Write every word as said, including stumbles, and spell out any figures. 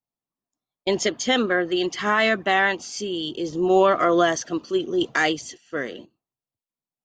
In September, the entire Barents Sea is more or less completely ice-free.